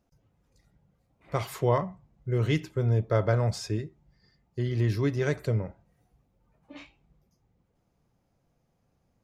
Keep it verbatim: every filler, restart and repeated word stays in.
Parfois, le rythme n'est pas balancé et il est joué directement.